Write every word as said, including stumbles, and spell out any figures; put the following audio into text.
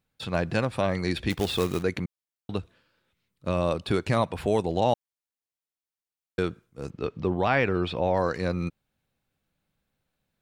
and identifying these people so that they can be held uh, to account before the law. The, the, the rioters are in